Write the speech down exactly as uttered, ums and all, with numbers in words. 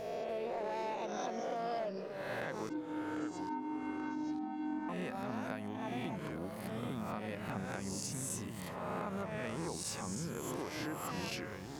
哎，他们担忧病毒，哎，他们担忧经济，他们没有强硬的措施阻止。